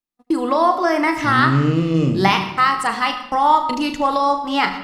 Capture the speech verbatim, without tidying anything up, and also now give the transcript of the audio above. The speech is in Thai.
ผิวโลกเลยนะคะและถ้าจะให้ครอบพื้นที่ทั่วโลกเนี่ย